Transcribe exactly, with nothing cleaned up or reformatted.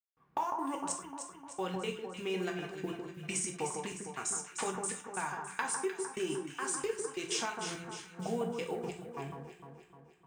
All roads for Lagos mainland go busy for visitors. For December, as people dey as people dey travel go their own town,